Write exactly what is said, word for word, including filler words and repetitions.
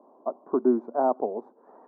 produce apples.